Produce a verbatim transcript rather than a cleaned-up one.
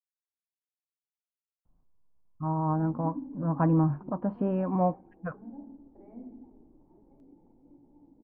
ああ、なんかわ、わかります。私も、